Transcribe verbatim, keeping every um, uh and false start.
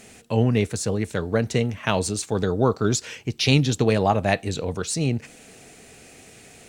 own a facility, if they're renting houses for their workers, it changes the way a lot of that is overseen.